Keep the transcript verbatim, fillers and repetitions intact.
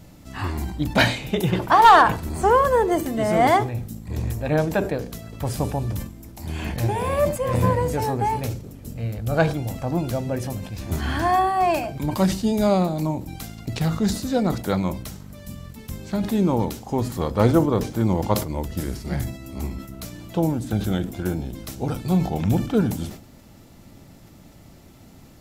いっぱいあら、そうなんですね。そうですね、えー、誰が見たってポストポンドねえ、強そうですよね。えー、そうですね、えー、マガヒも多分頑張りそうな気がします。はい、マガヒがあの客室じゃなくてあのシャンティのコースは大丈夫だっていうのが分かったのは大きいですね。うん、友道選手が言ってるように、俺なんか思ったよりずっと